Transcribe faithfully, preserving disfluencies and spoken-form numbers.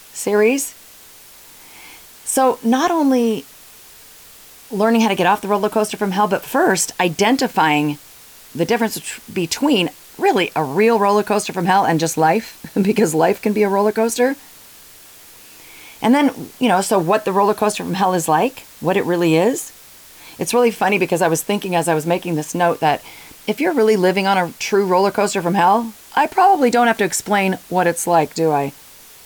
series. So not only learning how to get off the roller coaster from hell, but first identifying the difference between really a real roller coaster from hell and just life, because life can be a roller coaster. And then, you know, so what the roller coaster from hell is like, what it really is. It's really funny because I was thinking as I was making this note that if you're really living on a true roller coaster from hell, I probably don't have to explain what it's like, do I?